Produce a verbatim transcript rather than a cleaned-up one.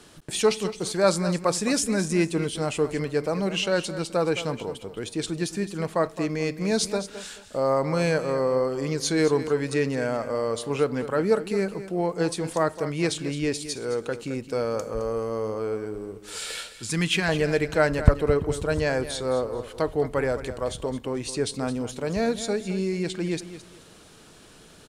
Все, что связано непосредственно с деятельностью нашего комитета, оно решается достаточно просто. То есть, если действительно факты имеют место, мы инициируем проведение служебной проверки по этим фактам. Если есть какие-то замечания, нарекания, которые устраняются в таком порядке простом, то, естественно, они устраняются. И если есть